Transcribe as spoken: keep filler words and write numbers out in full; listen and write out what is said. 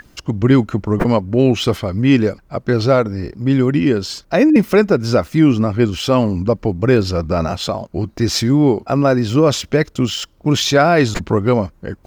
descobriu que o programa Bolsa Família, apesar de melhorias, ainda enfrenta desafios na redução da pobreza da nação. O T C U analisou aspectos cruciais do programa,